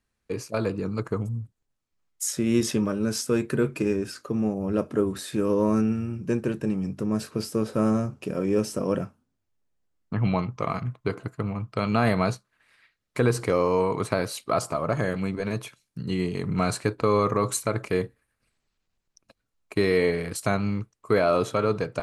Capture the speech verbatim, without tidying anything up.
Estaba leyendo que un... Sí, si mal no estoy, creo que es como la producción de entretenimiento más costosa que ha habido hasta ahora. es un montón, yo creo que un montón. No, además que les quedó, o sea, es- hasta ahora se ve muy bien hecho. Y más que todo Rockstar que, que es tan cuidadoso a los detalles.